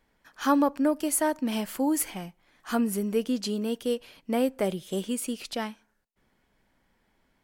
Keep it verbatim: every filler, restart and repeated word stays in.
हम अपनों के साथ महफूज हैं, हम जिंदगी जीने के नए तरीके ही सीख जाएं।